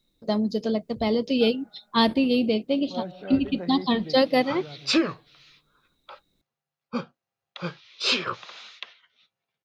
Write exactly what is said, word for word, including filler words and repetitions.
होता है, मुझे तो लगता है पहले तो यही आते यही देखते हैं कि हाँ शादी में शादी कितना नहीं की खर्चा कर रहा आ है। जाते हैं।